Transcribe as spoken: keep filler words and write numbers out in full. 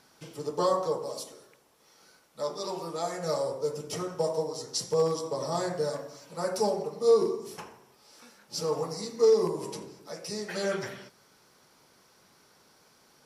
for the Bronco Buster. Now, little did I know that the turnbuckle was exposed behind him, and I told him to move. So when he moved, I came in